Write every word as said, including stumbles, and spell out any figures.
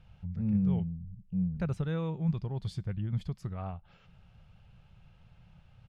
んだけど、うんうん、ただそれを温度取ろうとしてた理由の一つが